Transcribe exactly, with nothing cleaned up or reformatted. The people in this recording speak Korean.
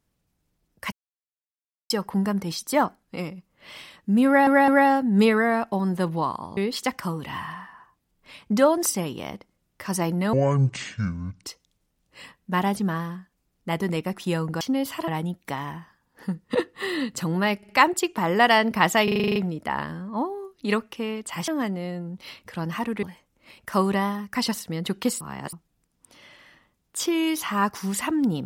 같죠? 공감되시죠? 예. Mirror, mirror on the wall. 시작하오라. Don't say it, cause I know I'm cute. 말하지 마. 나도 내가 귀여운 거 신을 살아라니까. 정말 깜찍발랄한 가사입니다. 어, 이렇게 자상하는 그런 하루를 거울아 가셨으면 좋겠어요. 칠사구삼 님.